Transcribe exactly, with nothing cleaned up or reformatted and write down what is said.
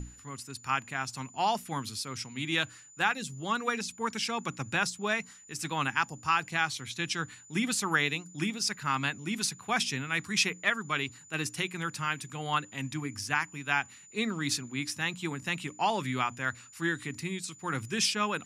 promotes this podcast on all forms of social media. That is one way to support the show, but the best way is to go on to Apple Podcasts or Stitcher, leave us a rating, leave us a comment, leave us a question, and I appreciate everybody that has taken their time to go on and do exactly that in recent weeks. Thank you, and thank you all of you out there for your continued support of this show and